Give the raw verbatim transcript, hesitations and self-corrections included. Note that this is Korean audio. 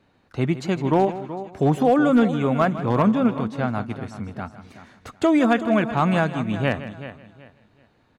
대비책으로 보수 언론을 이용한 여론전을 또 제안하기도 했습니다. 특조위 활동을 방해하기 위해